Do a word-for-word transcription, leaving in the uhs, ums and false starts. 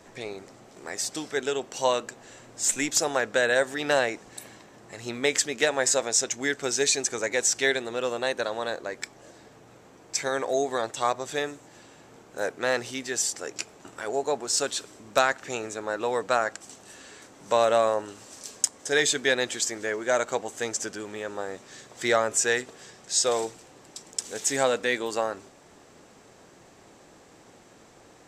pain. My stupid little pug sleeps on my bed every night, and he makes me get myself in such weird positions because I get scared in the middle of the night that I want to like turn over on top of him. That man, he just like, I woke up with such back pains in my lower back. But um, today should be an interesting day. We got a couple things to do, me and my fiance. So let's see how the day goes on.